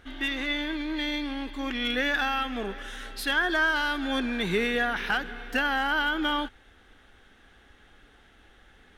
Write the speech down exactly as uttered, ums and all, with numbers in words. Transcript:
بهم من كل أمر سلام هي حتى مطلع